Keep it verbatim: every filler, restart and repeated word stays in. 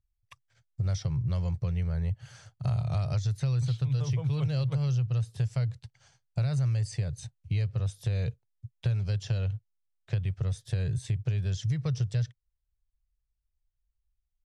v našom novom ponímaní. A, a, a že celé sa to točí kľudne od toho, že proste fakt raz za mesiac je proste ten večer, kedy proste si prídeš vypočuť ťažké